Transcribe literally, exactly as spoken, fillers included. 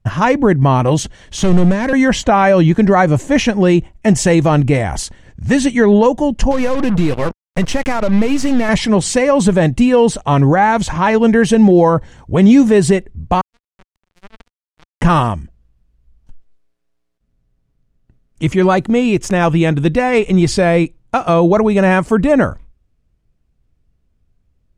hybrid models, so no matter your style, you can drive efficiently and save on gas. Visit your local Toyota dealer and check out amazing national sales event deals on RAVs, Highlanders, and more when you visit buy dot com. If you're like me, it's now the end of the day and you say, uh-oh, what are we going to have for dinner?